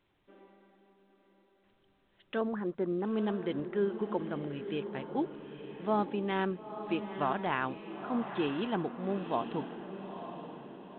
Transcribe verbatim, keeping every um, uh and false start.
Trong hành trình năm mươi năm định cư của cộng đồng người Việt tại Úc, Võ Vi Nam, việc võ đạo không chỉ là một môn võ thuật.